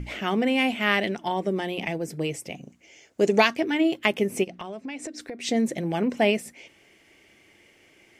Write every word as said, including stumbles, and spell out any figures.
how many I had and all the money I was wasting. With Rocket Money, I can see all of my subscriptions in one place